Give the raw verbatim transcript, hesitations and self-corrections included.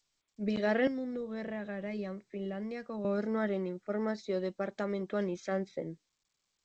Bigarren Mundu Gerra garaian Finlandiako Gobernuaren Informazio Departamentuan izan zen.